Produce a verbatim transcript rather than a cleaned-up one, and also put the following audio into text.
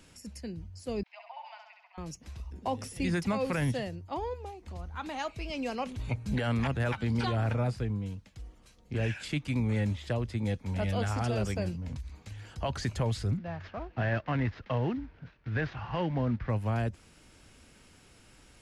So the O must be pronounced oxytocin. Is it not French? Oh my God. I'm helping and you're not. You're not helping me. You're harassing me. You're cheeking me and shouting at me That's and hollering at me. Oxytocin. That's right. Uh, on its own, this hormone provides